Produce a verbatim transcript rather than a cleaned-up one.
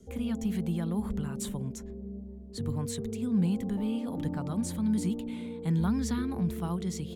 creatieve dialoog plaatsvond. Ze begon subtiel mee te bewegen op de cadans van de muziek en langzaam ontvouwde zich